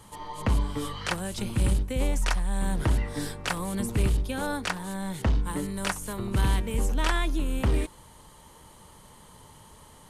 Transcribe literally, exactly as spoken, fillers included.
What you hit this time? Gonna speak your mind. I know somebody's lying.